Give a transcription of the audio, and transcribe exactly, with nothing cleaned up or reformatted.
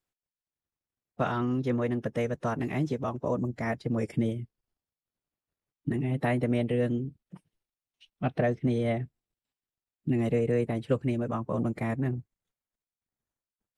ព្រះអង្គជាមួយនឹងប្រទេសបតតនឹងឯងជាបងប្អូនបង្កើតជាមួយគ្នាហ្នឹងហើយតែតែមានរឿងអត់ត្រូវគ្នាហ្នឹងហើយរឿយៗតែឆ្លោះគ្នាមួយបងប្អូនបង្កើតហ្នឹង